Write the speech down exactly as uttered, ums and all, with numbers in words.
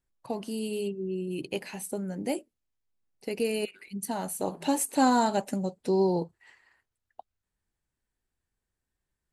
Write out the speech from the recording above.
거기에 갔었는데 되게 괜찮았어. 파스타 같은 것도